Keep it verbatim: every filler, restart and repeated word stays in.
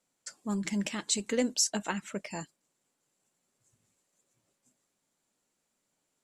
One can catch a glimpse of Africa.